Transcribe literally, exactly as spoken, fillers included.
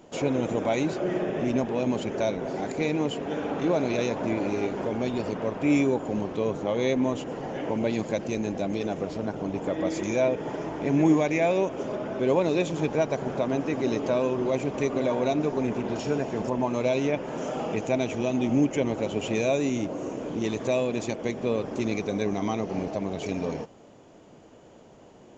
de nuestro país y no podemos estar ajenos. Y bueno, y hay eh, convenios deportivos, como todos sabemos, convenios que atienden también a personas con discapacidad. Es muy variado, pero bueno, de eso se trata justamente, que el Estado uruguayo esté colaborando con instituciones que en forma honoraria están ayudando y mucho a nuestra sociedad, y, y el Estado en ese aspecto tiene que tender una mano como estamos haciendo hoy.